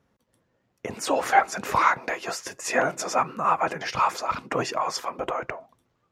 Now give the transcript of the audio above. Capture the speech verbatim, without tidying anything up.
Insofern sind Fragen der justiziellen Zusammenarbeit in Strafsachen durchaus von Bedeutung.